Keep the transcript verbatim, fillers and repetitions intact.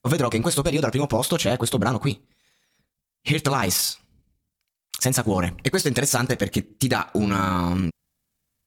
vedrò che in questo periodo al primo posto c'è questo brano qui, Heart Lies, senza cuore. E questo è interessante perché ti dà una